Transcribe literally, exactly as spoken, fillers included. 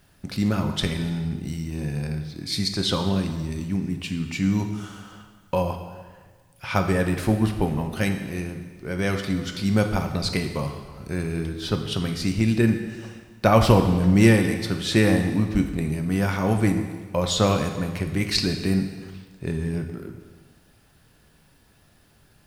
klimaaftalen i øh, sidste sommer i øh, juni tyve tyve, og har været et fokuspunkt omkring øh, erhvervslivets klimapartnerskaber, øh, som, som man kan sige, hele den dagsorden med mere elektrificering, udbygning af mere havvind, og så at man kan veksle den øh,